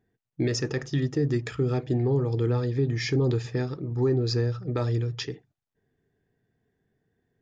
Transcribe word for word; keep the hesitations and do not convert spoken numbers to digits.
Mais cette activité décrut rapidement lors de l'arrivée du chemin de fer Buenos Aires-Bariloche.